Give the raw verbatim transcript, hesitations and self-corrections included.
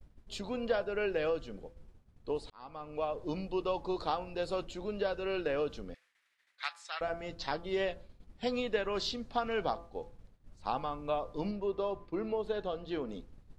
죽은 자들을 내어주고 또 사망과 음부도 그 가운데서 죽은 자들을 내어주매 각 사람이 자기의 행위대로 심판을 받고 사망과 음부도 불못에 던지우니